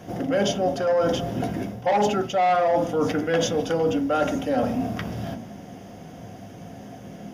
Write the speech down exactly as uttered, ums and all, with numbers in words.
conventional tillage, poster child for conventional tillage in Baca County.